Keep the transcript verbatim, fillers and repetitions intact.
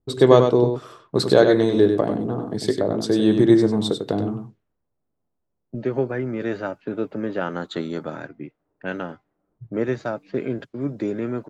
उसके बाद तो उसके आगे नहीं ले पाएंगे ना, इसी कारण से ये भी रीजन हो सकता है ना। देखो भाई, मेरे हिसाब से तो तुम्हें जाना चाहिए बाहर भी, है ना। मेरे हिसाब से इंटरव्यू देने में